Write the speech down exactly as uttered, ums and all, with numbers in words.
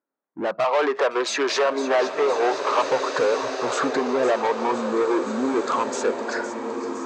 La parole est à Monsieur Germinal Peiro, rapporteur, pour soutenir l'amendement numéro mille trente-sept.